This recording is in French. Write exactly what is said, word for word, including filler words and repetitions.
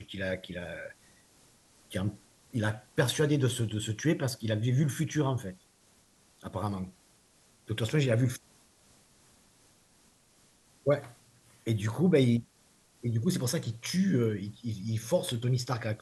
qu'il a, qu'il a, qu'il a, il a persuadé de se, de se tuer parce qu'il avait vu le futur, en fait, apparemment. Docteur Strange, il a vu le futur. Ouais. Et du coup, ben, il, et du coup, c'est pour ça qu'il tue, euh, il, il force Tony Stark à